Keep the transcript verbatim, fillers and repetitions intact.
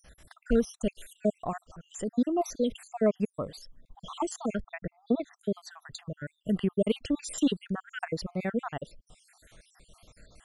First takes care of our place, and you must take care of yours. And I shall let my beloved fools over tomorrow, and be ready to receive them in the house when they arrive.